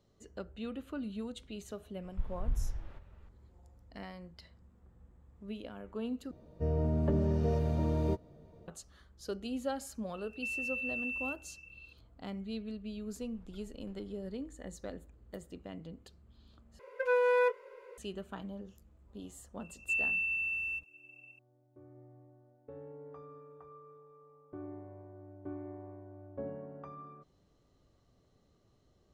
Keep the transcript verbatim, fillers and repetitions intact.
A beautiful huge piece of lemon quartz, and we are going to so these are smaller pieces of lemon quartz, and we will be using these in the earrings as well as the pendant. So see the final piece once it's done.